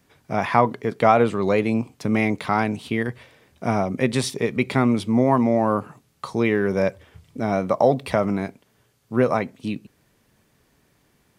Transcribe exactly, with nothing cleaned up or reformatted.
uh, how God is relating to mankind here, um, it just it becomes more and more clear that uh, the old covenant, real like you.